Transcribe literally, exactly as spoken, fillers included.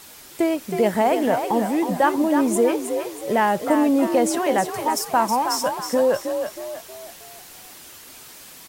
des règles en vue d'harmoniser la communication et la transparence que